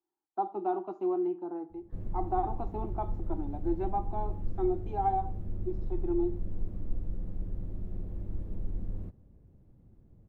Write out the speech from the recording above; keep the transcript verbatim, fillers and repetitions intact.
तब तो दारू का सेवन नहीं कर रहे थे। आप दारू का सेवन कब से करने लगे? जब आपका संगति आया इस क्षेत्र में।